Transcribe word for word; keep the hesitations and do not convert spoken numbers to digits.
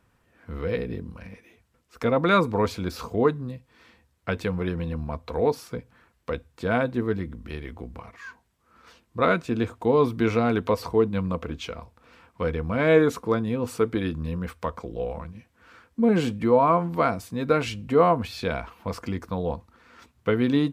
Very merry. С корабля сбросили сходни, а тем временем матросы подтягивали к берегу баржу. Братья легко сбежали по сходням на причал. Very merry склонился перед ними в поклоне. — Мы ждем вас, не дождемся! — воскликнул он. — Повелитель